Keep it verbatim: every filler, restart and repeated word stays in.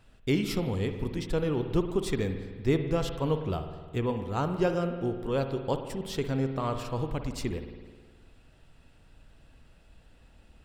এই সময়ে প্রতিষ্ঠানের অধ্যক্ষ ছিলেন দেবদাস কনকলা এবং রামজাগান ও প্রয়াত অচ্যুত সেখানে তাঁর সহপাঠী ছিলেন।